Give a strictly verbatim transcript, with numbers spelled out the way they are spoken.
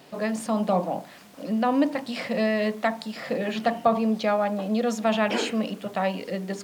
drogę sądową. No my takich, takich, że tak powiem, działań nie rozważaliśmy i tutaj dyskusji